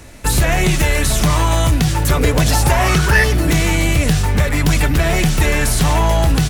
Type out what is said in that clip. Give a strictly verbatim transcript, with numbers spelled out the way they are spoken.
Say this wrong, tell me would you stay with me? Maybe we could make this home.